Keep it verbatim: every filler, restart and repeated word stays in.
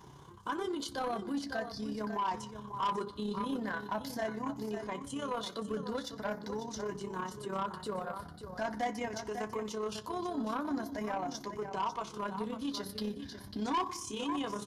Она мечтала быть как ее мать, а вот Ирина абсолютно не хотела, чтобы дочь продолжила династию актеров. Когда девочка закончила школу, мама настояла, чтобы та пошла в юридический, но Ксения